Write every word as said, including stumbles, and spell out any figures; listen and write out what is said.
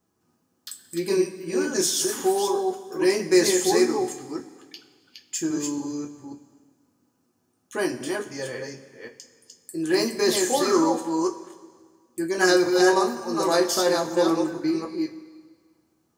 We can use this four range-based for loop to print. In range-based for loop, you can have a column on the right side of column B.